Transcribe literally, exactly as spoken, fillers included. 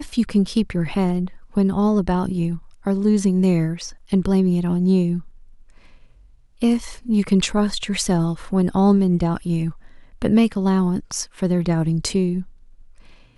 If you can keep your head when all about you are losing theirs and blaming it on you. If you can trust yourself when all men doubt you, but make allowance for their doubting too.